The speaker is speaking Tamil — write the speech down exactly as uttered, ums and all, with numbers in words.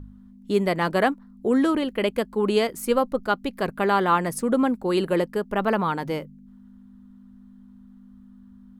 இந்த நகரம் உள்ளூரில் கிடைக்கக்கூடிய சிவப்பு கப்பிக் கற்களால் ஆன சுடுமண் கோயில்களுக்கு பிரபலமானது.